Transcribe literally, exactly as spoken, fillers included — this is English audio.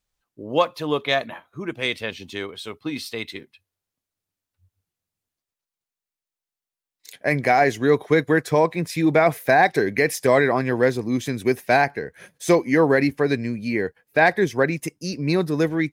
what to look at and who to pay attention to. So please stay tuned. And guys, real quick, we're talking to you about Factor. Get started on your resolutions with Factor. So you're ready for the new year. Factor's ready to eat meal delivery